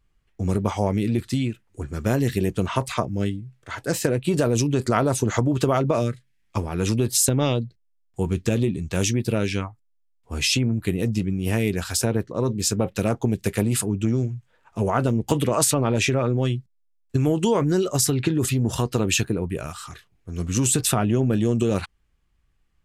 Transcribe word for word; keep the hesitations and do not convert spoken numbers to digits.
ومربحه عم يقل كتير، والمبالغ اللي بتنحط حق مي رح تأثر أكيد على جودة العلف والحبوب تبع البقر أو على جودة السماد، وبالتالي الإنتاج بيتراجع، وهالشي ممكن يؤدي بالنهاية لخسارة الأرض بسبب تراكم التكاليف أو الديون أو عدم القدرة أصلا على شراء المي. الموضوع من الأصل كله فيه مخاطرة بشكل أو بآخر، أنه بجوز تدفع اليوم مليون دولار